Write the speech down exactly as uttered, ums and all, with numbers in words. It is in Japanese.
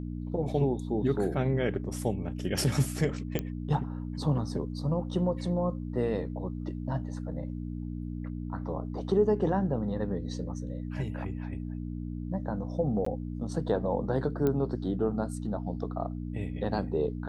そうそうそうそうよく考えるとそんな気がしますよね。いや、そうなんですよ。その気持ちもあって、こうで、なんですかね。あとはできるだけランダムに選ぶようにしてますね。はいはいはいはい。なんかあの本もさっきあの大学の時いろんな好きな本とか選んで